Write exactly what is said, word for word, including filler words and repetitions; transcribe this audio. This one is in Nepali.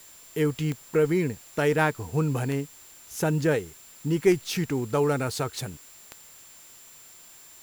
एउटी प्रवीण तैराक हुन् भने सञ्जय निकै छिटो दौडन सक्छन्।